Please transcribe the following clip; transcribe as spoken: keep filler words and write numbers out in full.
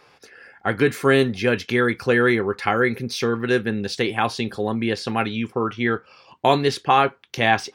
Our good friend, Judge Gary Clary, a retiring conservative in the State House in Columbia, somebody you've heard here on this podcast,